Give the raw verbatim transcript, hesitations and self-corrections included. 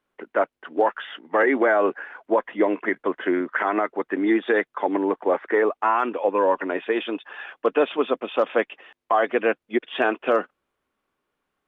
that works very well with young people through Cranach, with the music, Common Local Scale and other organisations. But this was a specific targeted youth centre